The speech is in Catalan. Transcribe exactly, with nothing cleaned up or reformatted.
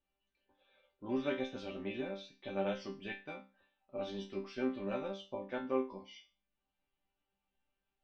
L'ús d'aquestes armilles quedarà subjecte a les instruccions donades pel cap del cos.